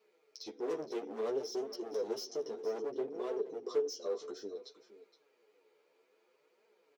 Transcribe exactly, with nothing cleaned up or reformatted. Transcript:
Die Bodendenkmale sind in der Liste der Bodendenkmale in Britz aufgeführt.